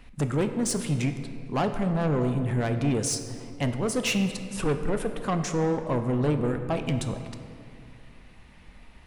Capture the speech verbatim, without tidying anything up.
The greatness of Egypt lay primarily in her ideas and was achieved through a perfect control over labor by intellect.